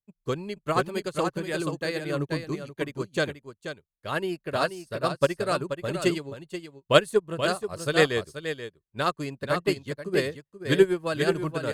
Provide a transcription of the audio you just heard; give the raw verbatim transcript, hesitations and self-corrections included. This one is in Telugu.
కొన్ని ప్రాథమిక సౌకర్యాలు ఉంటాయని అనుకుంటూ ఇక్కడికి వచ్చాను, కానీ ఇక్కడ సగం పరికరాలు పనిచెయ్యవు. పరిశుభ్రత అసలే లేదు. నాకు ఇంతకంటే ఎక్కువే విలువివ్వాలి అనుకుంటున్నాను.